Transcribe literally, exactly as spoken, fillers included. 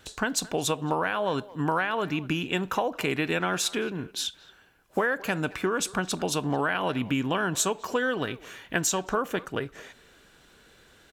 principles of morality, morality be inculcated in our students? Where can the purest principles of morality be learned so clearly and so perfectly?